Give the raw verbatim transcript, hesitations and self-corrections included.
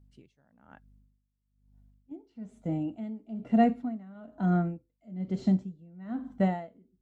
future or not. Interesting. And and could I point out, um, in addition to U M A P, that